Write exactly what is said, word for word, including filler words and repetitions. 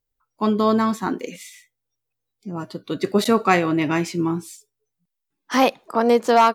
近藤直さんです。ではちょっと自己紹介をお願いします。はい、こんにちは。